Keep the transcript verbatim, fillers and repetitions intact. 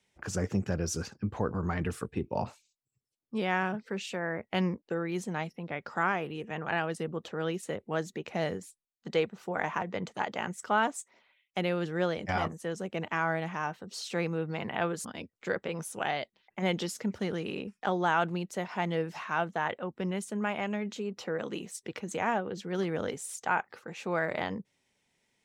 because I think that is an important reminder for people. Yeah, for sure. And the reason I think I cried even when I was able to release it was because the day before I had been to that dance class and it was really intense. Yeah. It was like an hour and a half of straight movement. I was like dripping sweat, and it just completely allowed me to kind of have that openness in my energy to release because, yeah, it was really, really stuck for sure. And